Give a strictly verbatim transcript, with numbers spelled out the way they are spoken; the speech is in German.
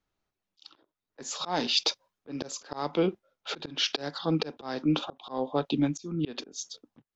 Es reicht, wenn das Kabel für den stärkeren der beiden Verbraucher dimensioniert ist.